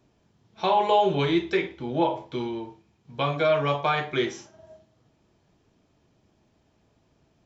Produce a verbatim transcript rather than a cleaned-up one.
How long will it take to walk to Bunga Rampai Place?